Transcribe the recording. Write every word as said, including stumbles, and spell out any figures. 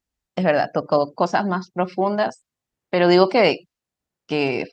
Es verdad, tocó cosas más profundas, pero digo que, que